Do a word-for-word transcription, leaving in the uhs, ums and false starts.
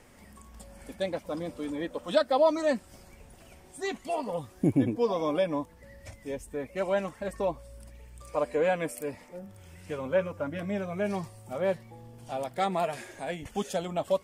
Que tengas también tu dinerito. Pues ya acabó, miren. Sí pudo. Sí pudo don Leno. Y este, qué bueno. Esto para que vean este que don Leno también. Mire don Leno. A ver, a la cámara. Ahí, púchale una foto.